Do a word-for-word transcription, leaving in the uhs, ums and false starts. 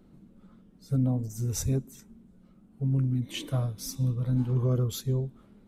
dezanove dezassete, o monumento está celebrando agora o seu